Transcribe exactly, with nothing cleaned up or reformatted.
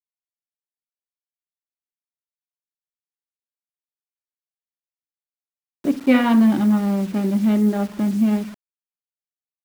Tack gärna, äh, deine Hände auf dein Herz.